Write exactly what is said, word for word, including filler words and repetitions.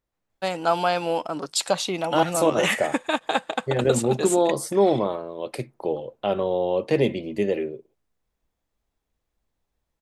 ね、名前もあの近しい名前あ、そうなので。なんですか。いや、でもそうですね。僕もスノーマンは結構、あの、テレビに出てる